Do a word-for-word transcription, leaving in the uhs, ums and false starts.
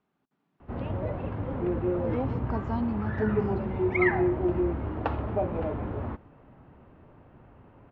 Плов в казане на тандыре.